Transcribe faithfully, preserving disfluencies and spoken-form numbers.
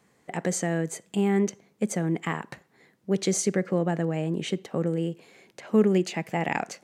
episodes and its own app, which is super cool, by the way, and you should totally, totally check that out.